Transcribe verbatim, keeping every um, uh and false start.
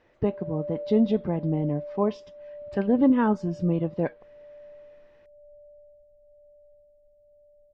despicable that gingerbread men are forced to live in houses made of their